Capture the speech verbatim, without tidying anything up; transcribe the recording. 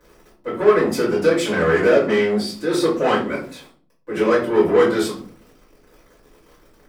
According to the dictionary, that means disappointment. Would you like to avoid disappointment?